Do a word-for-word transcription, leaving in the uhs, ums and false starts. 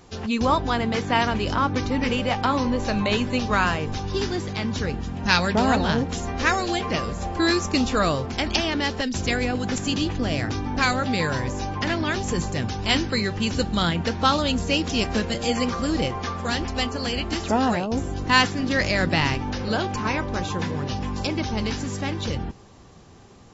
You won't want to miss out on the opportunity to own this amazing ride. Keyless entry, power door locks, power windows, cruise control, an A M F M stereo with a C D player, power mirrors, an alarm system. And for your peace of mind, the following safety equipment is included: front ventilated disc brakes, passenger airbag, low tire pressure warning, independent suspension.